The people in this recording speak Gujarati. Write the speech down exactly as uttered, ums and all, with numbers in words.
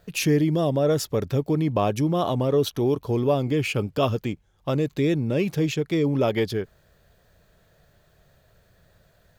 શેરીમાં અમારા સ્પર્ધકોની બાજુમાં અમારો સ્ટોર ખોલવા અંગે શંકા હતી અને તે નહીં થઈ શકે એવું લાગે છે.